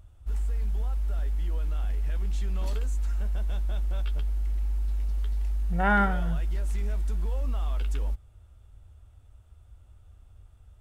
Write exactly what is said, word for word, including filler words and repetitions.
The same blood type, you and I. Haven't you noticed? Nah. Well, I guess you have to go now, Artyom.